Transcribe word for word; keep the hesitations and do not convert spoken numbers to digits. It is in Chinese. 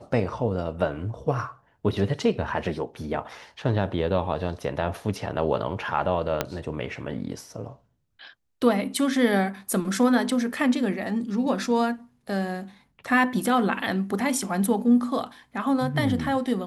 背后的文化。我觉得这个还是有必要，剩下别的好像简单肤浅的，我能查到的那就没什么意思了。对，就是怎么说呢？就是看这个人，如果说呃他比较懒，不太喜欢做功课，然后呢，但是他嗯又对文